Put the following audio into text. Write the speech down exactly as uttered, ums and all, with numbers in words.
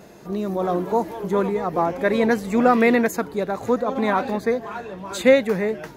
नहीं मौला उनको जो लिए आबाद करिए। झूला मैंने नस्ब किया था खुद अपने हाथों से, छः जो है